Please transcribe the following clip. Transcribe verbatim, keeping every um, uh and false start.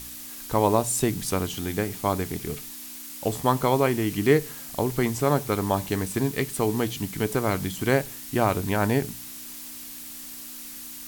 Kavala Segvis aracılığıyla ifade veriyor. Osman Kavala ile ilgili Avrupa İnsan Hakları Mahkemesi'nin ek savunma için hükümete verdiği süre yarın, yani